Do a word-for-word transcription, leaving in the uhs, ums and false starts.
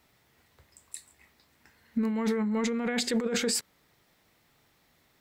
Ну, може, може нарешті буде щось